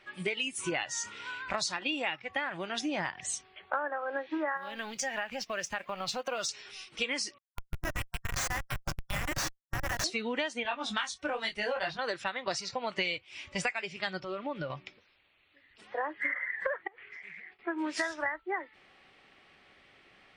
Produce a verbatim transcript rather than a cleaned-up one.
Delicias. Rosalía, ¿qué tal? Buenos días. Hola, buenos días. Bueno, muchas gracias por estar con nosotros. ¿Quiénes las figuras, digamos, más prometedoras, ¿no?, del flamenco? Así es como te, te está calificando todo el mundo. Ostras. Pues muchas gracias.